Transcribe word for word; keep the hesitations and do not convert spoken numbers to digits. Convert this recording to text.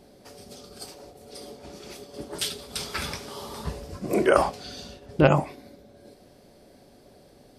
There we go. Now,